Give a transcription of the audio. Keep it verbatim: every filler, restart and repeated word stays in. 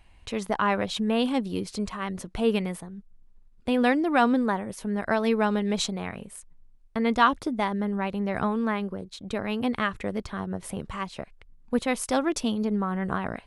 the Irish may have used in times of paganism. They learned the Roman letters from the early Roman missionaries and adopted them in writing their own language during and after the time of Saint Patrick, which are still retained in modern Irish.